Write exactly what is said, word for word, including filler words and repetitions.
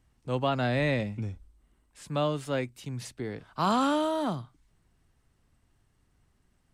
너바나의 네. Smells Like Teen Spirit. 아